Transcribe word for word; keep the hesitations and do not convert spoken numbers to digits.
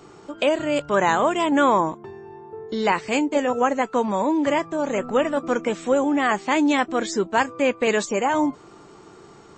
R, por ahora no. La gente lo guarda como un grato recuerdo porque fue una hazaña por su parte, pero será un